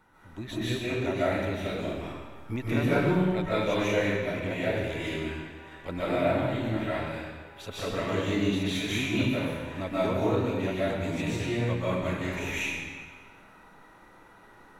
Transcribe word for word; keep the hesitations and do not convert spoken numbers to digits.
Выстрел атаки. Метроном продолжает поднять время. Панорама Ленинграда в сопровождении следопытов на городом Якобинске по Бабаревщине.